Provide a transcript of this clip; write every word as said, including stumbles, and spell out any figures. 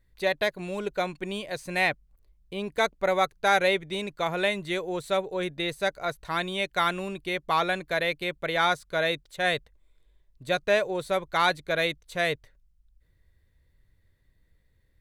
चैटक मूल company snap, इंकक प्रवक्ता रविदिन कहलनि जे ओसभ ओहि देशक स्थानीय कानून के पालन करयके प्रयास करैत छथि, जतय ओसभ काज करैत छथि।